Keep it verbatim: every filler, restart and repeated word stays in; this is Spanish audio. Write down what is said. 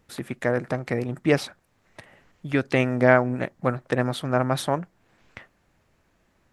dosificar el tanque de limpieza. Yo tenga un, bueno, tenemos un armazón